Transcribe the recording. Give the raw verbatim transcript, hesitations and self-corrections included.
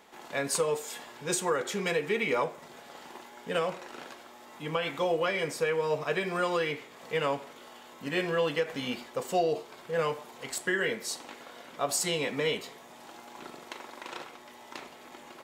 And so if this were a two minute video, you know, you might go away and say, well, I didn't really, you know, you didn't really get the, the full, you know, experience of seeing it made.